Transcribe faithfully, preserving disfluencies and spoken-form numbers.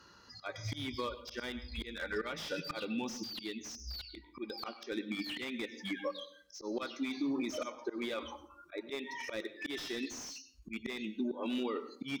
At fever, joint pain, and rash and other muscle pains, it could actually be dengue fever. So what we do is after we have identified the patients, we then do a more